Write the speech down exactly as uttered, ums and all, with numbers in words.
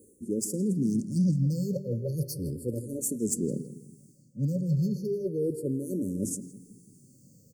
If you're a son of mine, I have made a watchman for the house of Israel. Whenever you hear a word from my mouth,